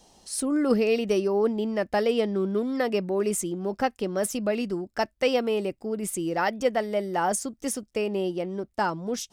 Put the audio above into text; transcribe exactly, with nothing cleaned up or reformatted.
ಸುಳ್ಳು ಹೇಳಿದೆಯೋ ನಿನ್ನ ತಲೆಯನ್ನು ನುಣ್ಣಗೆ ಬೋಳಿಸಿ ಮುಖಕ್ಕೆ ಮಸಿ ಬಳಿದು ಕತ್ತೆಯ ಮೇಲೆ ಕೂರಿಸಿ ರಾಜ್ಯದಲ್ಲೆಲ್ಲಾ ಸುತ್ತಿಸುತ್ತೇನೆ ಎನ್ನುತ್ತಾ ಮುಷ್ಟಿ